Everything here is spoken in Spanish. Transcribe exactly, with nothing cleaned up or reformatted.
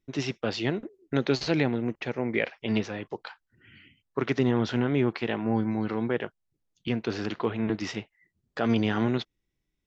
anticipación, nosotros salíamos mucho a rumbear en esa época, porque teníamos un amigo que era muy, muy rumbero. Y entonces él coge y nos dice, caminámonos